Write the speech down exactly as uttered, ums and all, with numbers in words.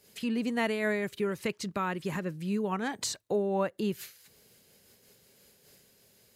if you live in that area, if you're affected by it, if you have a view on it, or if